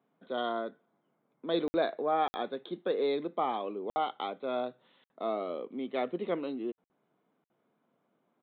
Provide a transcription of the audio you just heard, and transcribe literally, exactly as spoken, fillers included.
จะไม่รู้แหละว่าอาจจะคิดไปเองหรือเปล่าหรือว่าอาจจะเอ่อมีการพฤติกรรมอื่น